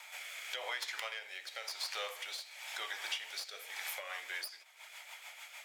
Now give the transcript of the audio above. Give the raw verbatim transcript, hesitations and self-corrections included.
Don't waste your money on the expensive stuff, just go get the cheapest stuff you can find, basically.